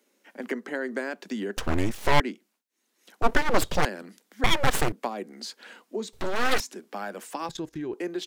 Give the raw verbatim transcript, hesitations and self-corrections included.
and comparing that to the year twenty thirty. Obama's plan, very much like Biden's, was blasted by the fossil fuel industry